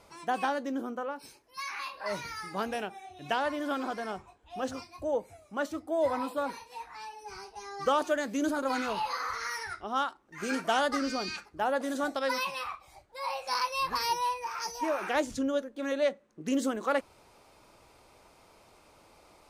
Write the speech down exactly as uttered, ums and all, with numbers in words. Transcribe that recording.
दा दादा दिनु नि त ल ए भन्दैन दादा दिनु सक्नु सक्दैन म यसको को म यसको को भन्नुस् त दस चोटि दिनु सक्छ भन्यो अह दिनु दादा दिनु सक्छ दादा दिनु सक्छ तपाईको के गाइस सुन्नु के भनेले दिनु सक्छ भने कसलाई